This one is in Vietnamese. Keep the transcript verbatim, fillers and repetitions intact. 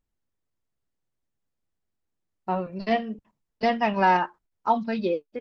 Ừ, nên nên rằng là ông phải dễ